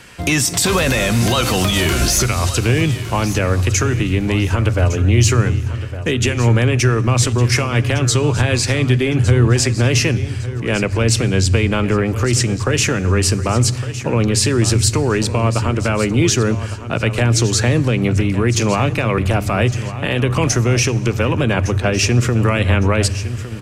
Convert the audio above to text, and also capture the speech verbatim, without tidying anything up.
Is two N M local news. Good afternoon, I'm Darren Katrupi in the Hunter Valley newsroom. The General Manager of Muswellbrook Shire Council has handed in her resignation. Fiona Plesman has been under increasing pressure in recent months following a series of stories by the Hunter Valley newsroom over Council's handling of the Regional Art Gallery Cafe and a controversial development application from Greyhound Race.